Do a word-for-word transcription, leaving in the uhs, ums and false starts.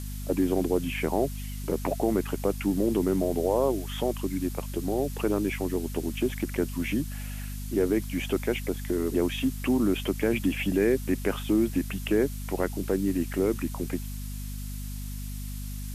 à des endroits différents, ben pourquoi on ne mettrait pas tout le monde au même endroit, au centre du département, près d'un échangeur autoroutier, ce qui est le cas de Vougy, et avec du stockage, parce qu'il y a aussi tout le stockage des filets, des perceuses, des piquets, pour accompagner les clubs, les compétitions.